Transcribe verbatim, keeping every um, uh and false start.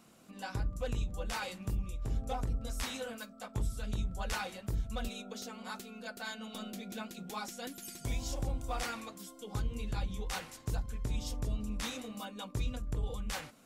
Lahat baliwalayan, ngunit bakit nasira nagtapos sa hiwalayan? Mali ba siyang aking katanungan biglang iwasan? Bisyo kong para magustuhan nilayuan, sakripisyo kong hindi mo man lang pinagtuunan.